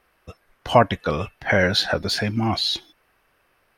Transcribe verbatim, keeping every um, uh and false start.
particle pairs have the same mass.